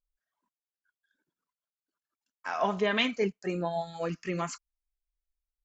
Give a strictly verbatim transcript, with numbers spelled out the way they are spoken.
Ovviamente il primo, il primo